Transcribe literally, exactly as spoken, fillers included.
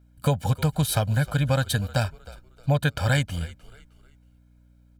ଏକ ଭୂତକୁ ସାମ୍ନା କରିବାର ଚିନ୍ତା ମୋତେ ଥରାଇ ଦିଏ।